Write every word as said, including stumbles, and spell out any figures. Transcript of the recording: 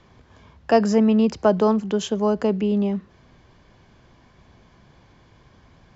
как заменить поддон в душевой кабине